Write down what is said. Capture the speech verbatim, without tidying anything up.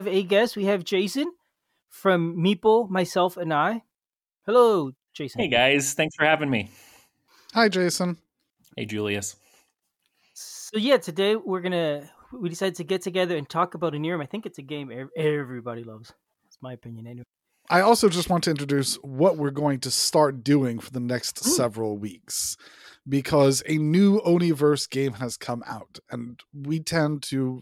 a guest. We have Jason from Meeple, Myself, and I. Hello, Jason. Hey, guys. Thanks for having me. Hi, Jason. Hey, Julius. So, yeah, today we're going to, we decided to get together and talk about Anerim. I think it's a game everybody loves. That's my opinion anyway. I also just want to introduce what we're going to start doing for the next Ooh. several weeks, because a new Oniverse game has come out, and we tend to